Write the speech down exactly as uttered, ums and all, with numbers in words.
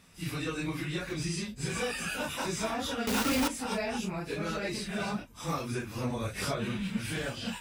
Il faut dire des mots vulgaires comme Zizi. C'est ça? C'est ça? J'aurais dit pénis ou verge, moi. Tu vois, j'aurais dit plus loin. Ah, vous êtes vraiment la crâne verge.